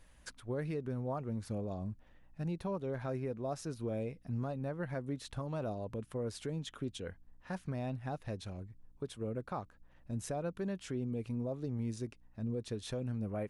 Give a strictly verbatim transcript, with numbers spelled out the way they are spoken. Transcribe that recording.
where he had been wandering so long, and he told her how he had lost his way and might never have reached home at all but for a strange creature, half man, half hedgehog, which rode a cock, and sat up in a tree making lovely music, and which had shown him the right